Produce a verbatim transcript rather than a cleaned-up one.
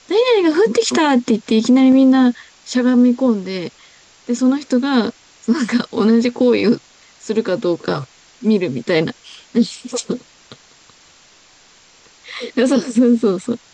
何々が降ってきたって言って、いきなりみんなしゃがみ込んで、で、その人が、なんか同じ行為をするかどうか見るみたいな。そうそうそうそう。